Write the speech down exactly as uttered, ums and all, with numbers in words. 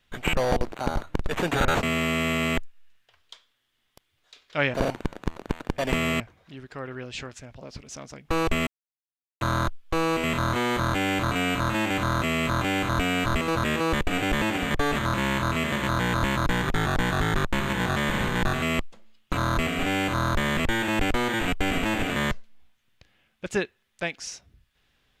control, uh, it's internal. Oh yeah. Uh, yeah. You record a really short sample, that's what it sounds like. That's it. Thanks.